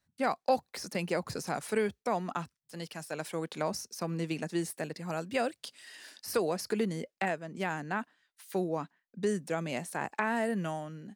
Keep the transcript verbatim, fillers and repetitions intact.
Ja, och så tänker jag också så här, förutom att ni kan ställa frågor till oss som ni vill att vi ställer till Harald Björk, så skulle ni även gärna få bidra med så här, är det någon